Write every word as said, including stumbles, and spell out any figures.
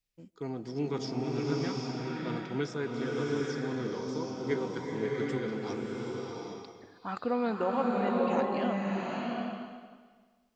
그러면 누군가 주문을 하면 나는 도매 사이트에다가 주문을 넣어서 고객한테 보내 그쪽에서 바로. 아 그러면 너가 보내는 게 아니야?